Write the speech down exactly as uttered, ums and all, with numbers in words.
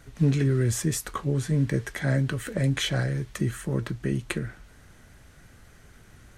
certainly resist causing that kind of anxiety for the baker.